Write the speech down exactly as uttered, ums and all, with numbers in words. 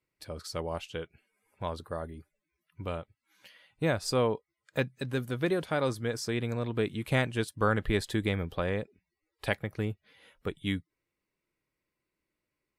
tell because I watched it while I was groggy. But yeah, so uh, the the video title is misleading a little bit. You can't just burn a P S two game and play it, technically, but you